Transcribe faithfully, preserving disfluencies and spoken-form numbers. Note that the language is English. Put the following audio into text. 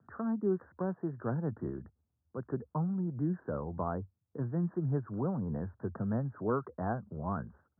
tried to express his gratitude, but could only do so by evincing his willingness to commence work at once.